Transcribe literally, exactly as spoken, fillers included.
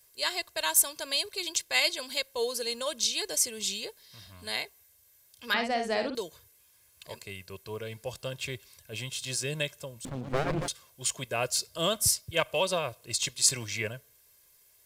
E a recuperação também, o que a gente pede é um repouso ali no dia da cirurgia, uhum. né? Mas, Mas é zero dor. Ok, doutora, é importante a gente dizer, né, que estão vários os cuidados antes e após a, esse tipo de cirurgia, né?